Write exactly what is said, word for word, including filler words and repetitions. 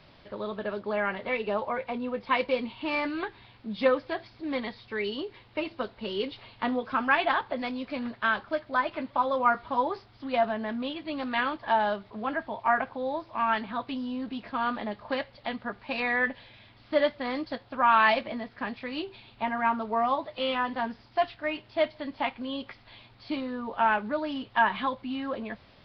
a little bit of a glare on it. There you go. Or and you would type in him Joseph's Ministry Facebook page, and we'll come right up, and then you can uh, click like and follow our posts. We have an amazing amount of wonderful articles on helping you become an equipped and prepared citizen to thrive in this country and around the world, and um, such great tips and techniques to uh, really uh, help you and your